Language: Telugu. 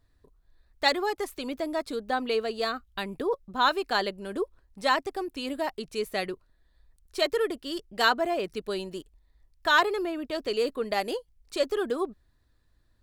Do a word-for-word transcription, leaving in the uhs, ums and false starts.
తరువాత స్థిమితంగా చూద్దాంలేవయ్యా అంటూ భావికాలజ్ఞుడు జాతకం తీరుగా ఇచ్చేశాడు. చతురుడికి గాభరా ఎత్తిపోయింది. కారణమేమిటో తెలియకుండానే చతురుడు